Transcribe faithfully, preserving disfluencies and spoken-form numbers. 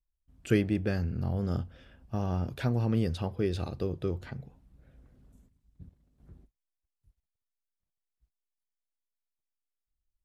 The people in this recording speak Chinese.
追 BigBang，然后呢，啊、呃看过他们演唱会啥都都有看过。